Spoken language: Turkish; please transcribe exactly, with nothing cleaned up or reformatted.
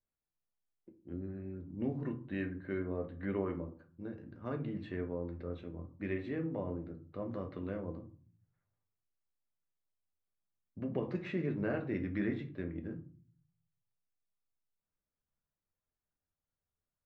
Ee, Nuhrut diye bir köy vardı. Güroymak. Ne, hangi ilçeye bağlıydı acaba? Birecik'e mi bağlıydı? Tam da hatırlayamadım. Bu batık şehir neredeydi? Birecik'te miydi?